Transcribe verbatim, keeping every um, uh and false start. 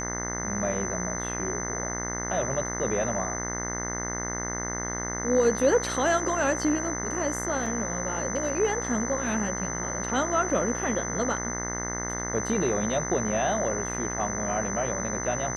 没怎么去过，它有什么特别的吗？我觉得朝阳公园其实都不太算什么吧，那个玉渊潭公园还挺好的。朝阳公园主要是看人了吧。我记得有一年过年，我是去朝阳公园，里面有那个嘉年